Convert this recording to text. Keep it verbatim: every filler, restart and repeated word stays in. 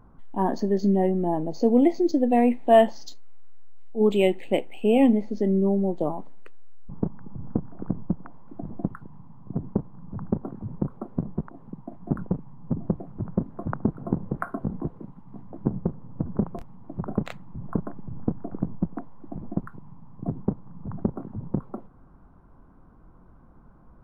uh, so there's no murmur. So we'll listen to the very first audio clip here, and this is a normal dog.